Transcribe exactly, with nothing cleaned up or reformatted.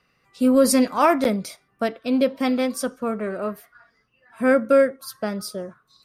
He was an ardent but independent supporter of Herbert Spencer.